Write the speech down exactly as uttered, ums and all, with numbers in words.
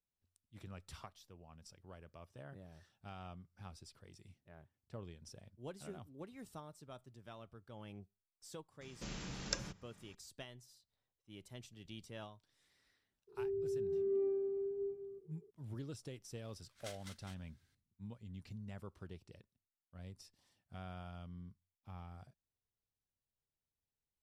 you can like touch the one. It's like right above there. Yeah. Um, house is crazy. Yeah. Totally insane. What is your, know. what are your thoughts about the developer going so crazy, both the expense, the attention to detail? I, listen, real estate sales is all in the timing, and you can never predict it, right? Um, uh,